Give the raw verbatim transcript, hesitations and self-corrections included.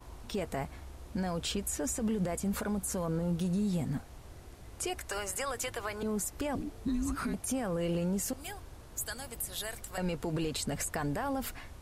Кета – научиться соблюдать информационную гигиену. Те, кто сделать этого не успел, не захотел или не сумел, становятся жертвами публичных скандалов